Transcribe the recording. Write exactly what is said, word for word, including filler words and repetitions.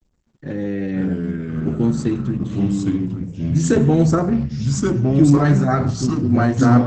é, o conceito de, de ser bom, sabe? De ser bom, que o mais hábito, o mais hábito